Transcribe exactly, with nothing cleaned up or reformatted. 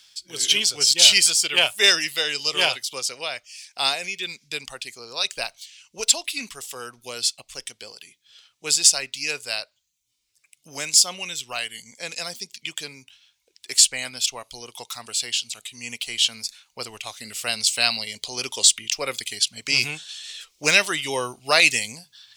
was Jesus. Was yeah. Jesus in a yeah. very, very literal yeah. and explicit way. Uh, and he didn't didn't particularly like that. What Tolkien preferred was applicability, was this idea that when someone is writing, and, and I think that you can expand this to our political conversations, our communications, whether we're talking to friends, family, and political speech, whatever the case may be, mm-hmm. whenever you're writing,